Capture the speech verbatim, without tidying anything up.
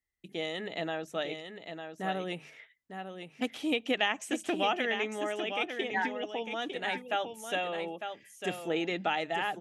Again, and I was like, in, and I was Natalie, like, Natalie, I can't get access to water anymore. Like I can't do a whole month, and I felt so deflated by that.